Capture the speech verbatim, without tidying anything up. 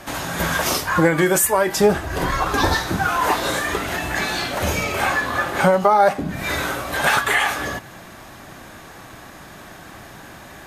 We're gonna do this slide too. All right, bye.